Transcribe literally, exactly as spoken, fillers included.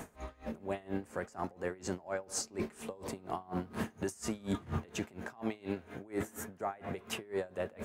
that when, for example, there is an oil slick floating on the sea, that you can come in with dried bacteria that